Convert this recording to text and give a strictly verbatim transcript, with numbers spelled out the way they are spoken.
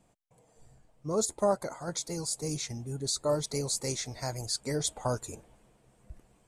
Most park at Hartsdale station due to Scarsdale station having scarce parking.